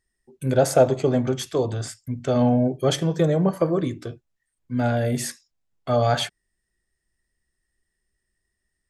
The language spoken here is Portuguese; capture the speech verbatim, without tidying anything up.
Engraçado que eu lembro de todas. Então, eu acho que eu não tenho nenhuma favorita. Mas eu acho